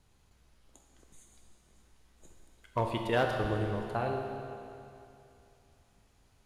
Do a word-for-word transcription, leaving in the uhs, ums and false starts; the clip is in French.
Amphithéâtre monumental.